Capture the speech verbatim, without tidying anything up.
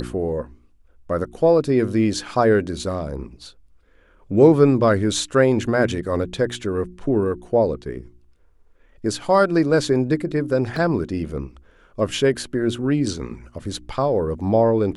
for by the quality of these higher designs, woven by his strange magic on a texture of poorer quality, is hardly less indicative than Hamlet even of Shakespeare's reason, of his power of moral